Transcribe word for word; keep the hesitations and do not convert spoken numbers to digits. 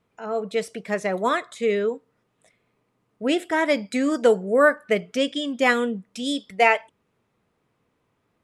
oh, just because I want to. We've got to do the work, the digging down deep, that